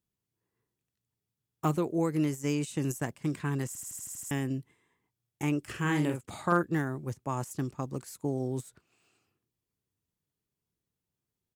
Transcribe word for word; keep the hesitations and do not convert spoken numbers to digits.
other organizations that can kind of send and kind of partner with Boston Public Schools